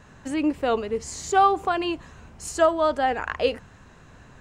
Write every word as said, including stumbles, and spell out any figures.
Film. It is so funny, so well done. I